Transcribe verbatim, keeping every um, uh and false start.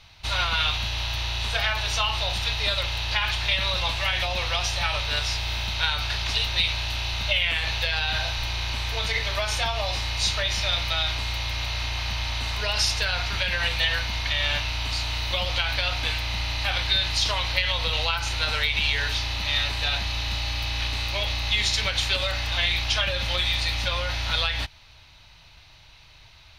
um, to have this off, I'll fit the other patch panel and I'll grind all the rust out of this um, completely. And uh, once I get the rust out, I'll spray some uh, rust uh, preventer in there and weld it back up and have a good strong panel that'll last another eighty years and uh, won't use too much filler. I try to avoid using filler. I like